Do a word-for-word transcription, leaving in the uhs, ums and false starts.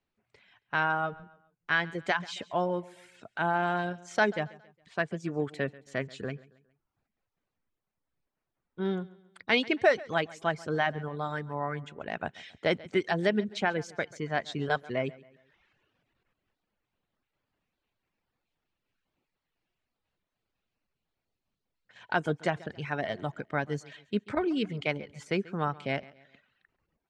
um, and a dash of uh, soda, so fizzy water, essentially. Mm. And you can put like slice of lemon or lime or orange or whatever. The, the, a limoncello spritz is actually lovely. Oh, they'll definitely have it at Lockett Brothers. You probably even get it at the supermarket.